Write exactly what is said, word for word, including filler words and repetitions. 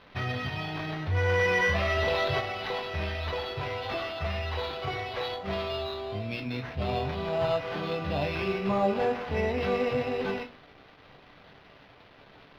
මිනිසා සුවඳයි මලසේ